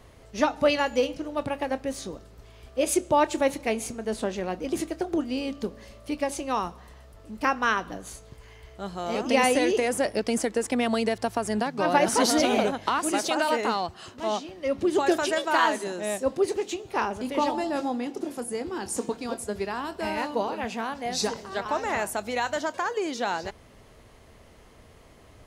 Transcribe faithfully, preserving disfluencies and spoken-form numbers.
Já põe lá dentro, uma para cada pessoa. Esse pote vai ficar em cima da sua geladeira. Ele fica tão bonito, fica assim, ó, em camadas. Uhum. Eu, tenho aí, certeza, eu tenho certeza que a minha mãe deve estar fazendo agora. Vai assistindo. Assistindo vai ela tá, ó. Imagina, eu pus Pode o que eu tinha em casa. É. Eu pus o que eu tinha em casa. E feijão. Qual o melhor momento para fazer, Márcia? Um pouquinho antes da virada? É, agora já, né? Já, já começa. A virada já tá ali, já, né?